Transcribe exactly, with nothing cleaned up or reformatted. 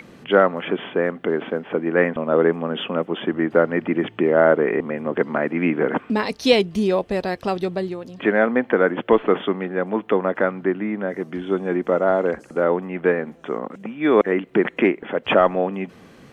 Giamo c'è sempre, senza di lei non avremmo nessuna possibilità né di respirare e meno che mai di vivere. Ma chi è Dio per Claudio Baglioni? Generalmente la risposta assomiglia molto a una candelina che bisogna riparare da ogni vento. Dio è il perché facciamo ogni